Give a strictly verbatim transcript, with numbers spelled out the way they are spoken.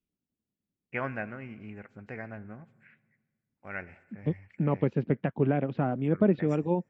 ¿Qué onda, no? Y, y de repente ganas, ¿no? Órale, No, se, no, se, pues espectacular. O sea, a mí me pareció sorpresa. algo